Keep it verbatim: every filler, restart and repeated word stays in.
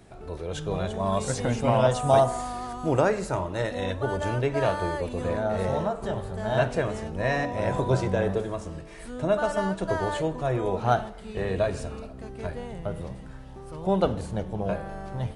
どうぞよろしくお願いします。よろしくお願いします。はい、もうライジさんはね、えー、ほぼ準レギュラーということで、えー、そうなっちゃいますよね。なっちゃいますよね。えー、お越しいただいておりますので、田中さんのちょっとご紹介を、はい、えー、ライジさんから、はい、ありがとうございます。この度ですね、この、はい、ね、